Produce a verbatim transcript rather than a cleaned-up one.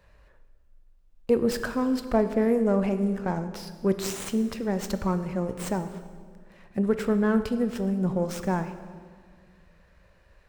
It was caused by very low-hanging clouds, which seemed to rest upon the hill itself, and which were mounting and filling the whole sky.